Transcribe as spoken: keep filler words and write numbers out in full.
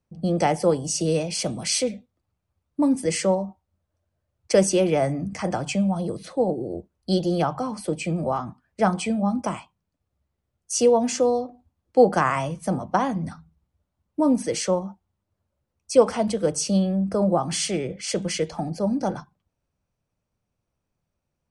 应该做一些什么事？孟子说，这些人看到君王有错误，一定要告诉君王，让君王改。齐王说，不改怎么办呢？孟子说，就看这个卿跟王室是不是同宗的了。